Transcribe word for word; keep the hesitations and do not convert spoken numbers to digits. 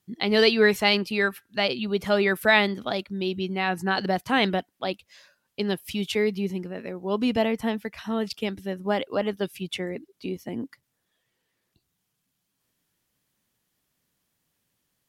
I know that you were saying to your that you would tell your friend, like, maybe now's not the best time, but like in the future, do you think that there will be a better time for college campuses? What what is the future, do you think?